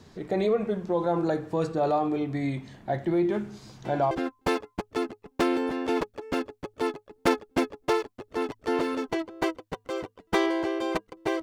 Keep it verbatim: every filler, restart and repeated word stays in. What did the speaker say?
It can even be programmed like first the alarm will be activated and after